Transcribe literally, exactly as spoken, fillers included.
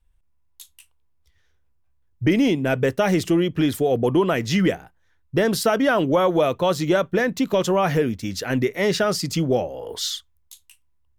Benin na better historic place for Obodo, Nigeria. Dem sabi am well well cause e get plenty cultural heritage and the ancient city walls.